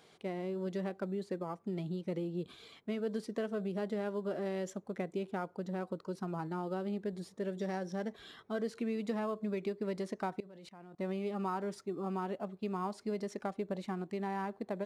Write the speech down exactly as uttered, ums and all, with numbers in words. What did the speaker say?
क्या है वो जो है कभी उसे माफ़ नहीं करेगी। वहीं पर दूसरी तरफ अबीहा जो है वो सबको कहती है कि आपको जो है ख़ुद को संभालना होगा। वहीं पर दूसरी तरफ जो है अजहर और उसकी बीवी जो है वो अपनी बेटियों की वजह से काफ़ी परेशान होते हैं। वहीं हमार और उसकी हमारे अब की माँ उसकी वजह से काफ़ी परेशान होती है। नायाब की तबीयत